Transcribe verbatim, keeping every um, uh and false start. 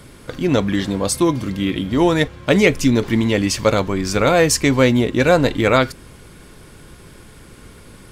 и на Ближний Восток, другие регионы. Они активно применялись в арабо-израильской войне, Ирано-Ирак.